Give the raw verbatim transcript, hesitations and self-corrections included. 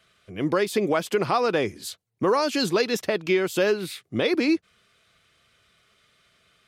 and embracing Western holidays. Mirage's latest headgear says maybe.